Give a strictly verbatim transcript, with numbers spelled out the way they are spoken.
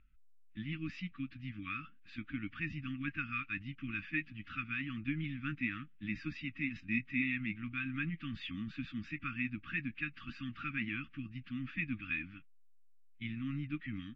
Lire aussi Côte d'Ivoire, ce que le président Ouattara a dit pour la fête du travail en deux mille vingt et un, les sociétés S D T M et Global Manutention se sont séparées de près de quatre cents travailleurs pour, dit-on, fait de grève. Ils n'ont ni documents,